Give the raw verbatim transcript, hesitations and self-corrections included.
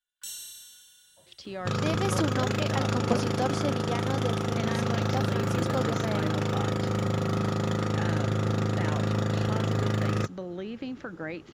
Debe su nombre al compositor sevillano del Renacimiento Francisco Guerrero.